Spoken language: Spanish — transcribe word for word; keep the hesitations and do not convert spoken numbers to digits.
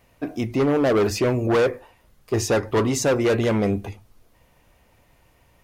y tiene una versión web que se actualiza diariamente.